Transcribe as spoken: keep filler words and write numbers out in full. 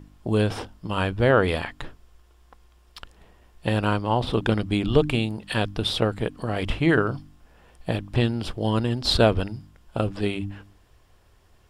with my Variac. And I'm also going to be looking at the circuit right here at pins one and seven of the